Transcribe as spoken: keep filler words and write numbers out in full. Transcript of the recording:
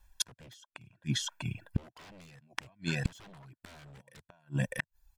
tiskiin, tiskiin. Mukamien, mukamien sanoi päälle, päälle,